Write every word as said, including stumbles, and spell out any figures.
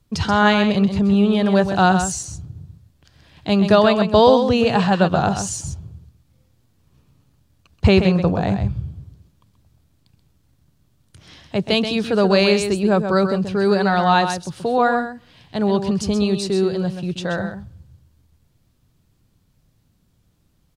time in communion with us and going boldly ahead of us, paving the way. I thank you for the ways that you have broken through in our lives before and will continue to in the future.